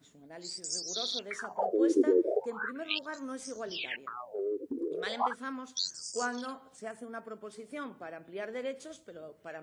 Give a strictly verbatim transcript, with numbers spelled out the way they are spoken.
Es un análisis riguroso de esa propuesta que, en primer lugar, no es igualitaria. Y mal empezamos cuando se hace una proposición para ampliar derechos, pero para